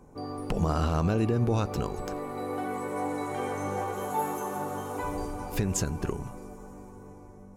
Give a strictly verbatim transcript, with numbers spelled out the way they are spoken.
Pomáháme lidem bohatnout. Fincentrum.